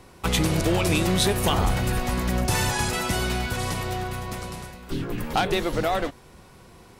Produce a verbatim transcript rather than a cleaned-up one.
Watching four News at five. I'm David Bernard.